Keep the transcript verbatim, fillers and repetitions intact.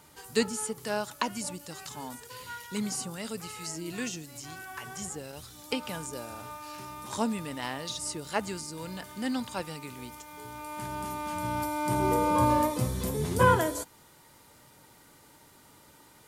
de dix-sept heures à dix-huit heures trente. L'émission est rediffusée le jeudi à dix heures et quinze heures. Remue Ménage sur Radio Zone quatre-vingt-treize virgule huit.